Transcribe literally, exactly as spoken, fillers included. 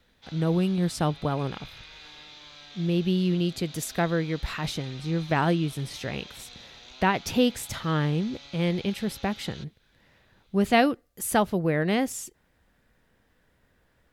knowing yourself well enough. Maybe you need to discover your passions, your values and strengths. That takes time and introspection. Without self-awareness,